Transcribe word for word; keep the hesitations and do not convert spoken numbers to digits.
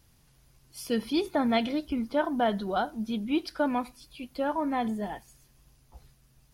Ce fils d'un agriculteur badois débute comme instituteur en Alsace.